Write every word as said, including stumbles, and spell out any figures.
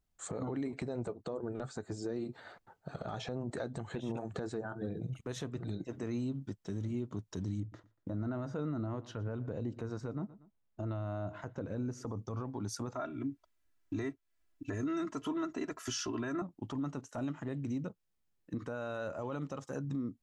فقول لي كده، انت بتطور من نفسك ازاي آه، عشان تقدم خدمة باشا، ممتازة يعني باشا لل... بالتدريب بالتدريب والتدريب. يعني انا مثلا انا هو شغال بقالي كذا سنه. انا حتى الان لسه بتدرب ولسه بتعلم. ليه؟ لان انت طول ما انت ايدك في الشغلانه وطول ما انت بتتعلم حاجات جديده، انت اولا بتعرف تقدم